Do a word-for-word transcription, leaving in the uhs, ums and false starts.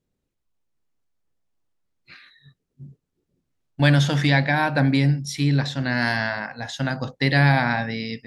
Bueno, Sofía, acá también, sí, la zona, la zona costera de,